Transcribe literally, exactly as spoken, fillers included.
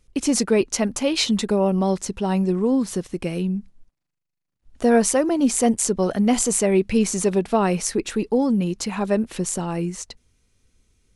It is a great temptation to go on multiplying the rules of the game. There are so many sensible and necessary pieces of advice which we all need to have emphasized.